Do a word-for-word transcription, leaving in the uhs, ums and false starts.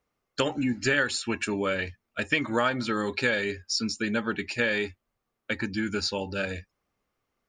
Don't you dare switch away. I think rhymes are okay, since they never decay. I could do this all day.